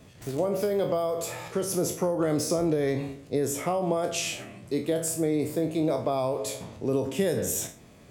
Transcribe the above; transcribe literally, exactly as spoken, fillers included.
There's one thing about Christmas Program Sunday is how much it gets me thinking about little kids.